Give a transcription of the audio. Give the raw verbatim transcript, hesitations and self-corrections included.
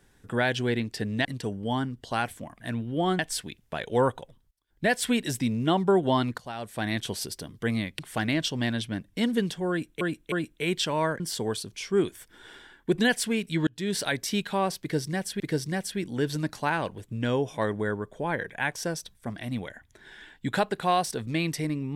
graduating to net into one platform and one NetSuite by Oracle. NetSuite is the number one cloud financial system, bringing financial management, inventory, H R, and source of truth. With NetSuite, you reduce I T costs because NetSuite, because NetSuite lives in the cloud with no hardware required, accessed from anywhere. You cut the cost of maintaining